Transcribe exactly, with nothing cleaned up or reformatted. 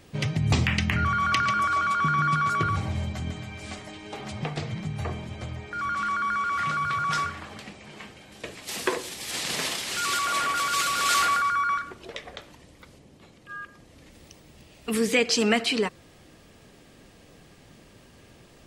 Vous êtes chez Matula.